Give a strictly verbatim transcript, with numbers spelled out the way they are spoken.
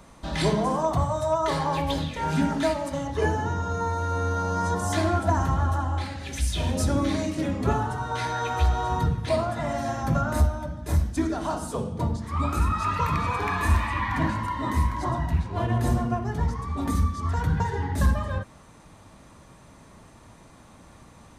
Oh, you know that love survives, so we can run forever. Do the hustle.